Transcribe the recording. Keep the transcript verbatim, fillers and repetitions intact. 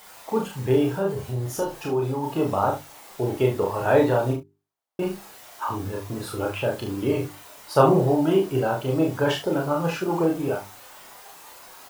कुछ बेहद हिंसक चोरियों के बाद उनके दोहराए जाने के हमने अपनी सुरक्षा के लिए समूहों में इलाके में गश्त लगाना शुरू कर दिया।